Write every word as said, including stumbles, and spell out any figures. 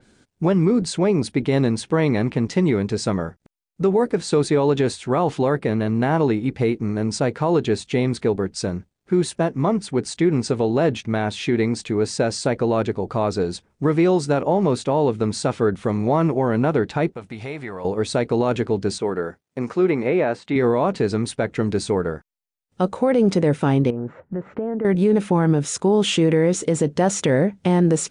When mood swings begin in spring and continue into summer. The work of sociologists Ralph Larkin and Natalie E. Payton and psychologist James Gilbertson, who spent months with students of alleged mass shootings to assess psychological causes, reveals that almost all of them suffered from one or another type of behavioral or psychological disorder, including A S D or autism spectrum disorder. According to their findings, the standard uniform of school shooters is a duster, and the